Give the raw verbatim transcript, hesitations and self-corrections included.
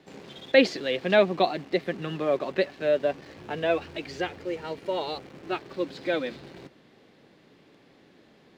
Basically, if I know if I've got a different number or got a bit further, I know exactly how far that club's going.